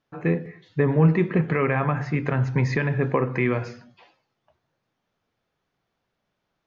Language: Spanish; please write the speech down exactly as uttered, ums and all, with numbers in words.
de múltiples programas y transmisiones deportivas.